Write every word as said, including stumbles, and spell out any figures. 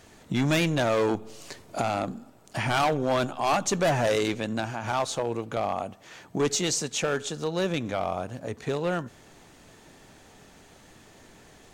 You may know um, how one ought to behave in the household of God, which is the church of the living God, a pillar